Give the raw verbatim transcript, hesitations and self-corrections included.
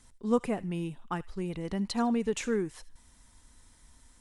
"Look at me," I pleaded, "and tell me the truth."